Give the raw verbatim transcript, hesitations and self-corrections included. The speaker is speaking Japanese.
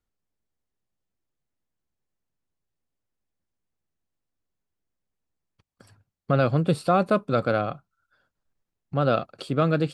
まあ、だから本当にスタートアップだから、まだ基盤ができ